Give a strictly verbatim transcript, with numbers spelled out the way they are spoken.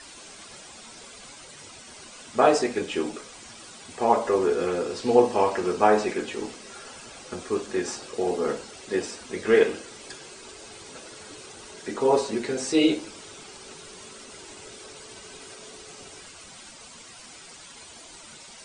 bicycle tube, part of a, a small part of a bicycle tube, and put this over this the grill, because you can see